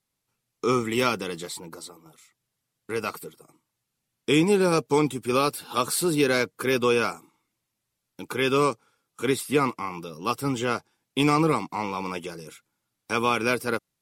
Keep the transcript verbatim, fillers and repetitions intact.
övliya dərəcəsini qazanır. Redaktordan. Eynilə Ponti Pilat haqsız yerə kredoya, kredo xristiyan andı, latınca inanıram anlamına gəlir. Həvarilər tərəf